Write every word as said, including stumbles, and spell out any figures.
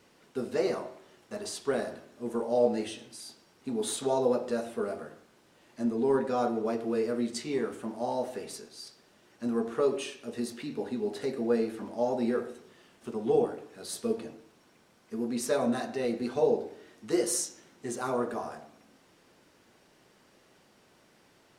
the veil that is spread over all nations. He will swallow up death forever. And the Lord God will wipe away every tear from all faces. And the reproach of his people he will take away from all the earth, for the Lord has spoken. It will be said on that day, behold, this is our God.